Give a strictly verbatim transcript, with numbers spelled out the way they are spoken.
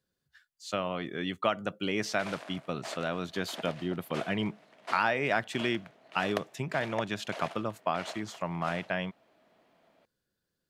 So you've got the place and the people. So that was just uh, beautiful. I mean, I actually, I think I know just a couple of Parsis from my time